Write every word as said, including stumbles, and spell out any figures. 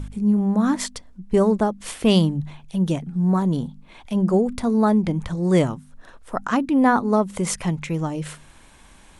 then you must build up fame and get money and go to London to live, for I do not love this country life.